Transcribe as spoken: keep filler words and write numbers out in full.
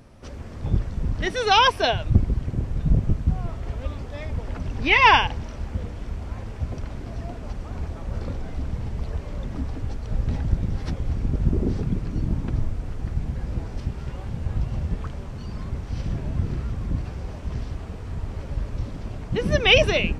This is awesome. Yeah. This is amazing.